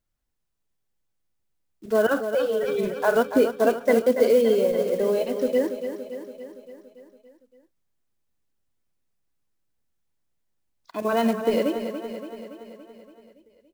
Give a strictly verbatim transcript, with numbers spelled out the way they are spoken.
جربتي قربتي جربتي قبل كده تقري روايات وكده؟ اولا انك تقري.